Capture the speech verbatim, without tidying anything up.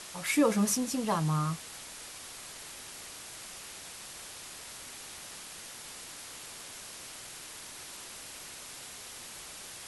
哦，是有什么新进展吗？